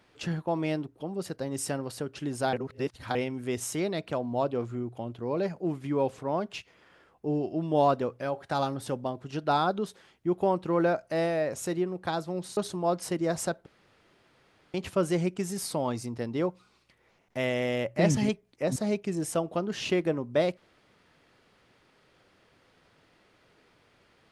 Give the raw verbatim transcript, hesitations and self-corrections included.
te recomendo, como você está iniciando, você utilizar o M V C, né, que é o Model View Controller, o View é o front, o, o Model é o que está lá no seu banco de dados, e o Controller é, seria, no caso, um source model seria essa fazer requisições, entendeu? É, essa, essa requisição, quando chega no back,